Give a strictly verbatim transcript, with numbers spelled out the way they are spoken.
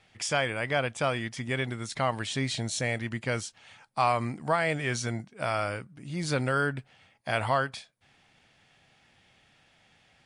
Excited, I got to tell you, to get into this conversation, Sandy, because um, Ryan is an uh, he's a nerd at heart.